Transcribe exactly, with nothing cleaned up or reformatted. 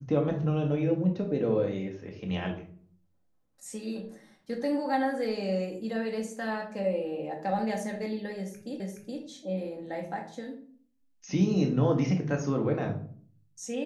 Últimamente no lo he oído mucho, pero es, es genial. Sí, yo tengo ganas de ir a ver esta que acaban de hacer de Lilo y Stitch, Stitch en live action. Sí, no, dicen que está súper buena.